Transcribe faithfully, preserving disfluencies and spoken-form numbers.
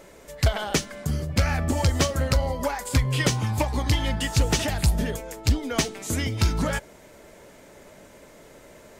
Bad boy murdered on wax and kill. Fuck with me and get your caps peeled. You know, see, grab